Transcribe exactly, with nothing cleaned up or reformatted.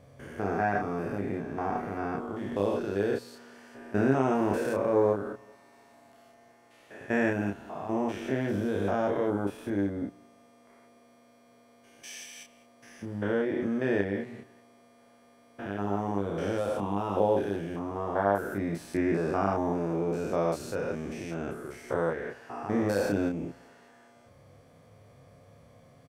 I have my not both of this. And then I'll flip over. And I'll change this out over to very big. And I'll adjust my voltage on my battery speed that I want to go about seventeen percent per story. I'm guessing